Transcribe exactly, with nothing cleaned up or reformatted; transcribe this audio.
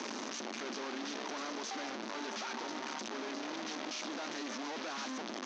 شما بذارین میکنم واسه مهمونای فدام. گلمون گوش میدن حیوونا به حرفا.